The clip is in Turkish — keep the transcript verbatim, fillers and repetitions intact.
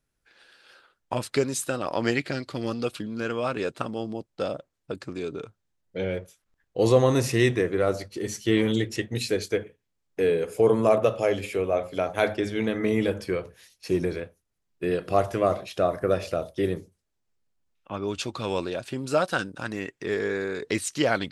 Afganistan Amerikan Komando filmleri var ya, tam o modda takılıyordu. Evet. O zamanın şeyi de birazcık eskiye yönelik çekmişler işte, e, forumlarda paylaşıyorlar filan. Herkes birbirine mail atıyor şeyleri. E, parti var işte arkadaşlar gelin. Abi o çok havalı ya. Film zaten hani e, eski yani